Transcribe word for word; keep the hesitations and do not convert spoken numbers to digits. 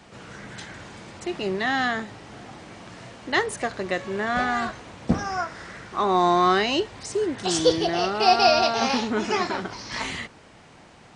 Sige na. Dance ka kagad na. Oy, sige na.